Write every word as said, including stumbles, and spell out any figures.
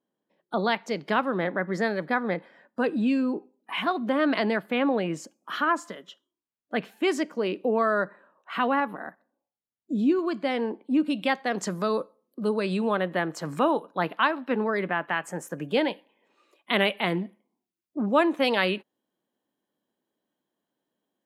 elected government, representative government, but you held them and their families hostage, like physically or however. You would then, you could get them to vote the way you wanted them to vote. Like, I've been worried about that since the beginning. And I, and one thing I